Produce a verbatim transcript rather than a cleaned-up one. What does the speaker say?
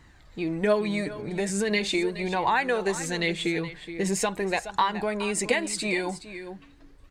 You know you, this is an issue. You know I know this is an issue. This is something that I'm going to use against you.